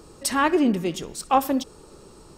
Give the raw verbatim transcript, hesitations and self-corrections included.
Target individuals often